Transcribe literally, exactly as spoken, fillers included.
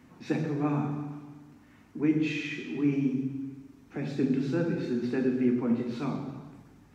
Zechariah, which we pressed into service instead of the appointed psalm.